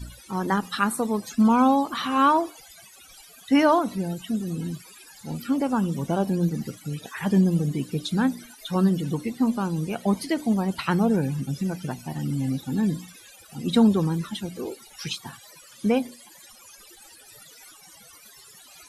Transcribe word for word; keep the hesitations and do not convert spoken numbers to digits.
어, not possible tomorrow. How? 돼요, 돼요, 충분히. 뭐 상대방이 못 알아듣는 분도 있고 알아듣는 분도 있겠지만 저는 좀 높이 평가하는 게 어찌됐건 간에 단어를 한번 생각해봤다라는 면에서는 어, 이 정도만 하셔도 굿이다. 네.